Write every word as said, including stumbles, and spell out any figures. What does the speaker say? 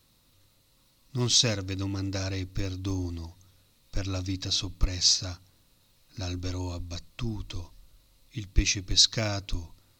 Non serve domandare perdono per la vita soppressa, l'albero abbattuto, il pesce pescato,